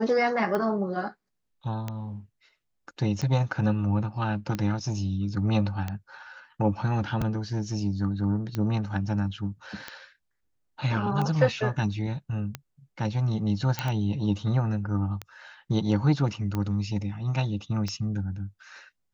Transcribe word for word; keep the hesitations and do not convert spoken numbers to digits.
我这边买不到馍。哦，对，这边可能馍的话都得要自己揉面团，我朋友他们都是自己揉揉揉面团在那做。哎呀，那哦，这么说，确实。感觉，嗯，感觉你你做菜也也挺有那个，也也会做挺多东西的呀，应该也挺有心得的。